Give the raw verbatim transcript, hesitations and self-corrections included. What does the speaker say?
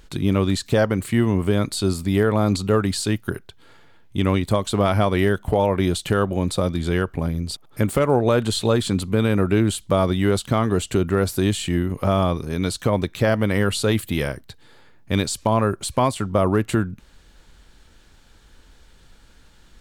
you know, these cabin fume events is the airline's dirty secret. You know, he talks about how the air quality is terrible inside these airplanes. And federal legislation's been introduced by the U S Congress to address the issue, uh, and it's called the Cabin Air Safety Act. And it's sponsored, sponsored by Richard